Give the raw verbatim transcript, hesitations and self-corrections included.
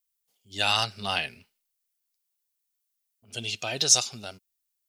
Ja, nein. Und wenn ich beide Sachen dann